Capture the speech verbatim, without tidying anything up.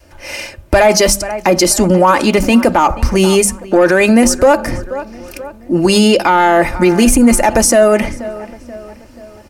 But I just, I just want you to think about, please, ordering this book. We are releasing this episode